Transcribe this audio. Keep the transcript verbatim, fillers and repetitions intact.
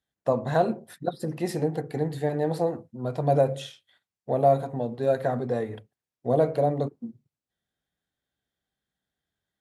طب هل في نفس الcase اللي أنت اتكلمت فيها إن هي مثلًا ما تمادتش، ولا كانت مقضيّة كعب داير، ولا الكلام ده كله؟